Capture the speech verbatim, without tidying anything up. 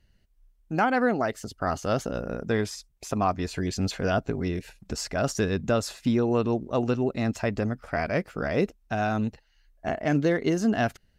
Not everyone likes this process. Uh, there's some obvious reasons for that that we've discussed. It, it does feel a little, a little anti-democratic, right? Um, and there is an effort